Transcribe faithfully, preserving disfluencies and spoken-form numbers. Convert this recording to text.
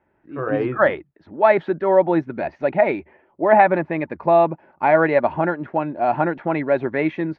Crazy. He's great. His wife's adorable. He's the best. He's like, hey, we're having a thing at the club. I already have one hundred twenty, uh, one hundred twenty reservations.